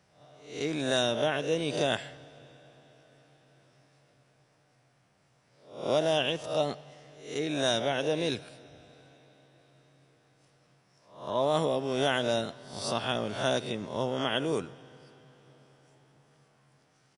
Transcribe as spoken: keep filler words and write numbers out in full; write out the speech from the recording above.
إلا بعد نكاح، ولا عتق إلا بعد ملك. رواه أبو يعلى وصححه الحاكم وهو معلول.